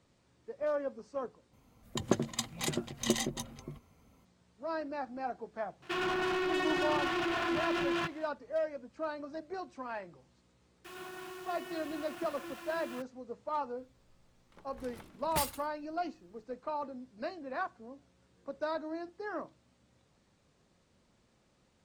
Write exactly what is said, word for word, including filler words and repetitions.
the area of the circle. Rhine mathematical pattern. Move on. After they figured out the area of the triangles, they built triangles. Right there, and then they tell us Pythagoras was the father of the law of triangulation, which they called and named it after him, Pythagorean theorem.